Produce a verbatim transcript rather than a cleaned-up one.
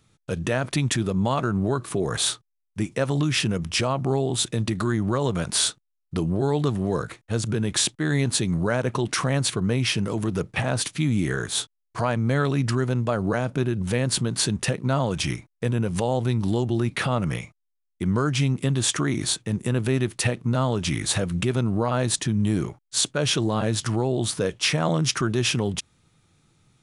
Adapting to the modern workforce. The evolution of job roles and degree relevance. The world of work has been experiencing radical transformation over the past few years, primarily driven by rapid advancements in technology and an evolving global economy. Emerging industries and innovative technologies have given rise to new, specialized roles that challenge traditional